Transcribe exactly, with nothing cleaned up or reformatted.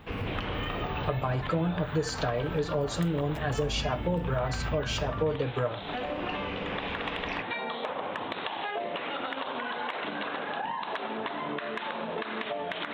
A bicone of this style is also known as a chapeau bras or chapeau de bras.